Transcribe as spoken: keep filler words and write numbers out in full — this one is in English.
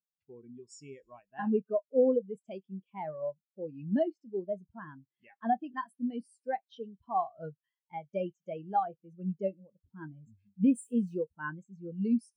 dashboard and you'll see it right there. And we've got all of this taken care of for you. Most of all, there's a plan. Yeah. And I think that's the most stretching part of uh, day-to-day life, is when you don't know what the plan is. Mm-hmm. This is your plan. This is your loose